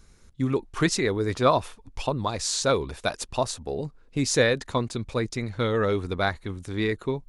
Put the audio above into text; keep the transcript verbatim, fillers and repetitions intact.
"You look prettier with it off, upon my soul, if that's possible," he said, contemplating her over the back of the vehicle.